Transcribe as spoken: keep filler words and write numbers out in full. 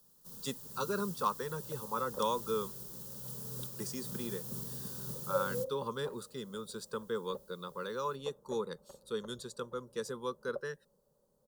जित अगर हम चाहते हैं ना कि हमारा डॉग डिसीज फ्री रहे, एंड तो हमें उसके इम्यून सिस्टम पे वर्क करना पड़ेगा, और ये कोर है। सो इम्यून सिस्टम पे हम कैसे वर्क करते हैं?